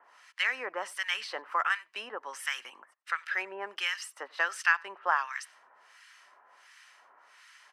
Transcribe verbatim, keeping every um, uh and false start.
They're your destination for unbeatable savings, from premium gifts to show-stopping flowers.